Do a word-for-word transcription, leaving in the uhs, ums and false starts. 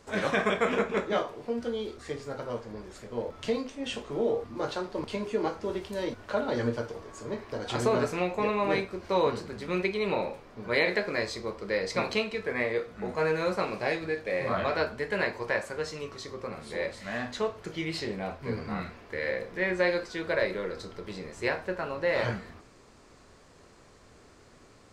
いや本当に誠実な方だと思うんですけど、研究職を、まあ、ちゃんと研究を全うできないから辞めたってことですよね。だからあそうです。もうこのままいくと、ね、ちょっと自分的にも、うんまあ、やりたくない仕事で、しかも研究ってね、うん、お金の予算もだいぶ出て、うん、まだ出てない答え探しに行く仕事なんで、ね、ちょっと厳しいなっていうのがあって、うん、で在学中からいろいろちょっとビジネスやってたので、はい